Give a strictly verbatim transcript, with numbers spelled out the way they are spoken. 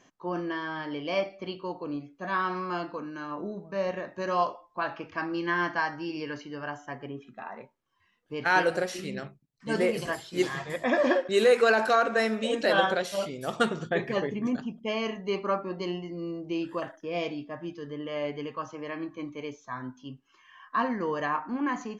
con eh, l'elettrico, con il tram, con eh, Uber, però qualche camminata a dirglielo si dovrà sacrificare, Ah, perché lo altrimenti trascino. Gli, lo devi le- gli- trascinare. gli lego la corda in vita e lo Esatto, trascino da perché guida. altrimenti perde proprio del- dei quartieri, capito? Delle, delle cose veramente interessanti. Allora, una sei